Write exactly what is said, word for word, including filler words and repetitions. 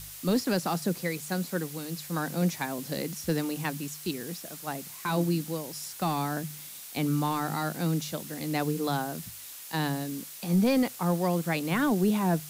most of us also carry some sort of wounds from our own childhood. So then we have these fears of like how we will scar and mar our own children that we love. Um, and then our world right now, we have